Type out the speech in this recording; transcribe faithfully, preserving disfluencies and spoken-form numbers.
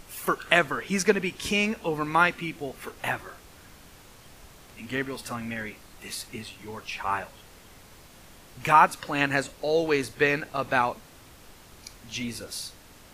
forever. He's going to be king over my people forever. And Gabriel's telling Mary, this is your child. God's plan has always been about Jesus.